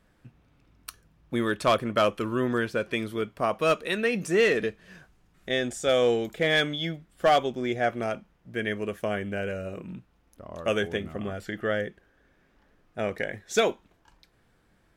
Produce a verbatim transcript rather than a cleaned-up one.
we were talking about the rumors that things would pop up, and they did. And so, Cam, you probably have not been able to find that um, other thing not. from last week, right? Okay. So,